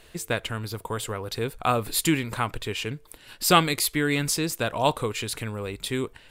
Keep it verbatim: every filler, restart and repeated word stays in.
that term is of course relative, of student competition, some experiences that all coaches can relate to,